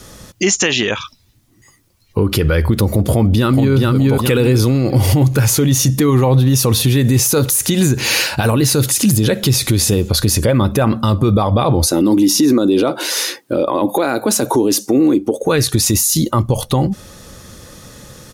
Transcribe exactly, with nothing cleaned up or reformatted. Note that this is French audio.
et stagiaire. Ok, bah écoute, on comprend bien mieux, bien mieux pour quelles raisons on t'a sollicité aujourd'hui sur le sujet des soft skills. Alors les soft skills, déjà, qu'est-ce que c'est ? Parce que c'est quand même un terme un peu barbare. Bon, c'est un anglicisme hein, déjà. Euh, en quoi, à quoi ça correspond et pourquoi est-ce que c'est si important ?